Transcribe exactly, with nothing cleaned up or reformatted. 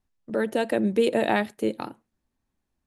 Bertha comme B E R T A.